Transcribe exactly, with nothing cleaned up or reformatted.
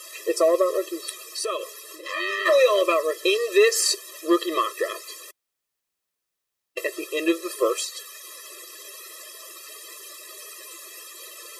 It's all about rookies. So, really all about rookies. In this rookie mock draft, at the end of the first,